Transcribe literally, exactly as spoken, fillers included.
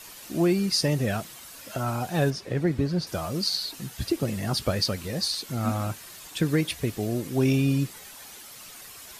we sent out, uh, as every business does, particularly in our space, I guess, uh, to reach people, we